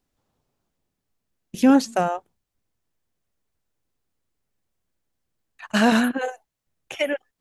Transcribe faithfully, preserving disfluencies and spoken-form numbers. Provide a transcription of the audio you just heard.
行きました。ああー、ケルン。